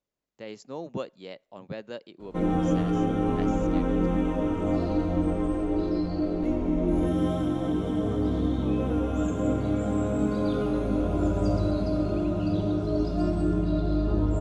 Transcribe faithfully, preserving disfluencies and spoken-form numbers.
There is no word yet on whether it will be processed as scheduled.